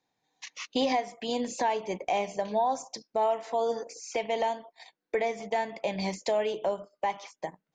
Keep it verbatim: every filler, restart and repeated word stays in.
He has been cited as the most powerful civilian president in history of Pakistan.